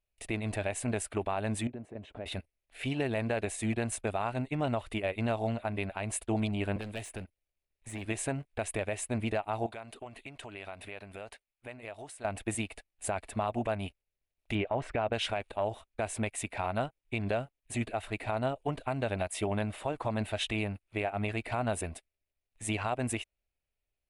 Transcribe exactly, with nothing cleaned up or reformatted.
den Interessen des globalen Südens entsprechen. Viele Länder des Südens bewahren immer noch die Erinnerung an den einst dominierenden Westen. Sie wissen, dass der Westen wieder arrogant und intolerant werden wird, wenn er Russland besiegt, sagt Mahbubani. Die Ausgabe schreibt auch, dass Mexikaner, Inder, Südafrikaner und andere Nationen vollkommen verstehen, wer Amerikaner sind. Sie haben sich